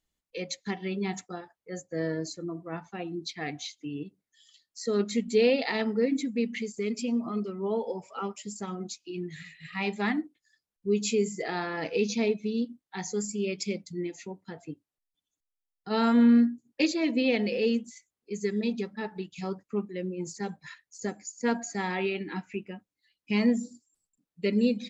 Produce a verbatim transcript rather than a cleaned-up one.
at Parenyatwa as the sonographer in charge there. So today I'm going to be presenting on the role of ultrasound in H I V A N, which is uh, H I V-associated nephropathy. Um, H I V and AIDS is a major public health problem in sub, sub, sub-Saharan Africa. Hence, the need